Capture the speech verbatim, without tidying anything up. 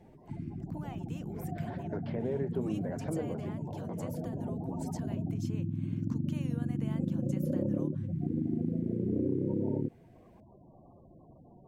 콩아이디 오스카님, 고위공직자에 대한 견제수단으로 공수처가 있듯이 국회의원에 대한 견제수단으로